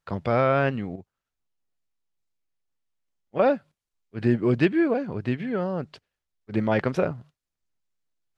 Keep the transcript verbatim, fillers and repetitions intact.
campagne ou... Ouais, au, dé- au début, ouais, au début, hein. t- Faut démarrer comme ça.